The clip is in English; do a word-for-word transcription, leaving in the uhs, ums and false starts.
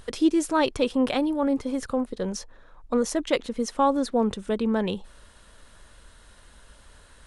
but he disliked taking anyone into his confidence on the subject of his father's want of ready money.